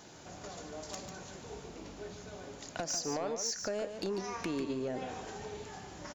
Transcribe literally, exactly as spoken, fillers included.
Османская империя.